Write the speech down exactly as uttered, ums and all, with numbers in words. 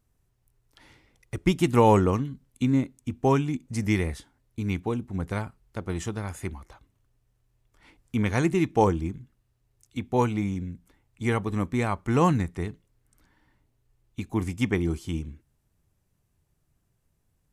Επίκεντρο όλων είναι η πόλη Τζιντιρές. Είναι η πόλη που μετρά τα περισσότερα θύματα. Η μεγαλύτερη πόλη, η πόλη γύρω από την οποία απλώνεται η κουρδική περιοχή